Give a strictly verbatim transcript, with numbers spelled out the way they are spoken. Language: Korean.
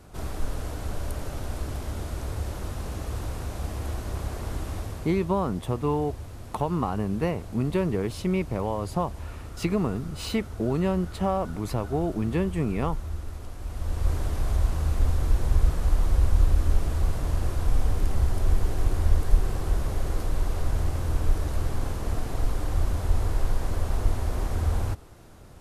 일 번 저도 겁 많은데 운전 열심히 배워서 지금은 십오 년 차 무사고 운전 중이요.